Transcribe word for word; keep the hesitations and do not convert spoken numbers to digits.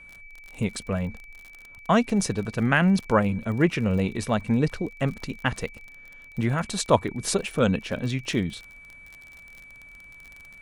he explained. I consider that a man's brain originally is like a little empty attic, and you have to stock it with such furniture as you choose.